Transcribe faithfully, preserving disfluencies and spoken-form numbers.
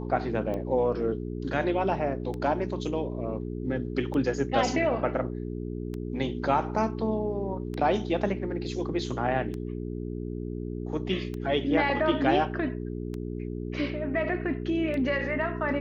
काफी ज्यादा है। और गाने वाला है तो गाने तो चलो आ, मैं बिल्कुल जैसे दस मिनट बटर नहीं गाता, तो ट्राई किया था लेकिन मैंने किसी को कभी सुनाया नहीं, खुद ही ट्राई किया, खुद ही गाया। मैं तो खुद की जैसे ना